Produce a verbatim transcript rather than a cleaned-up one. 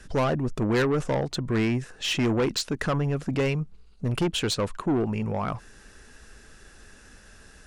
Supplied with the wherewithal to breathe, she awaits the coming of the game and keeps herself cool meanwhile.